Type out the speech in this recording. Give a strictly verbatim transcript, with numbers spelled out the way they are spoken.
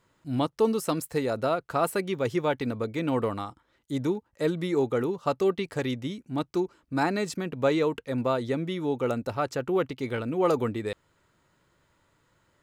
ಮತ್ತೊಂದು ಸಂಸ್ಥೆಯಾದ ಖಾಸಗಿ ವಹಿವಾಟಿನ ಬಗ್ಗೆ ನೋಡೋಣ, ಇದು ಎಲ್ಬಿಒಗಳು ಹತೋಟಿ ಖರೀದಿ ಮತ್ತು ಮ್ಯಾನೇಜ್ಮೆಂಟ್ ಬೈಔಟ್ ಎಂಬ ಎಂಬಿಒಗಳಂತಹ ಚಟುವಟಿಕೆಗಳನ್ನು ಒಳಗೊಂಡಿದೆ.